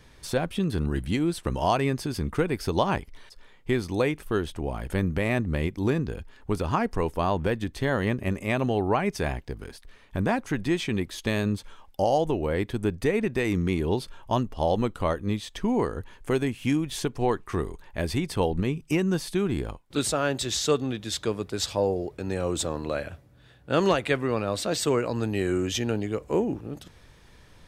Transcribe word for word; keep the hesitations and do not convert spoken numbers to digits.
Receptions and reviews from audiences and critics alike. His late first wife and bandmate, Linda, was a high-profile vegetarian and animal rights activist, and that tradition extends all the way to the day-to-day meals on Paul McCartney's tour for the huge support crew, as he told me in the studio. The scientists suddenly discovered this hole in the ozone layer. And I'm like everyone else. I saw it on the news, you know, and you go, oh...